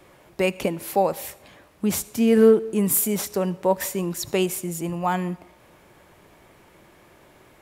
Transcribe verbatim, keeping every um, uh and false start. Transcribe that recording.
back and forth, we still insist on boxing spaces in one